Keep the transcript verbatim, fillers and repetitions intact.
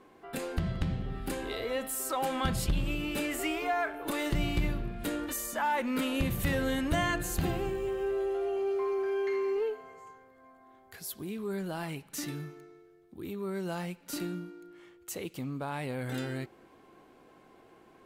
It's so much easier with you beside me, filling that space. 'Cause we were like two, we were like two, taken by a hurricane.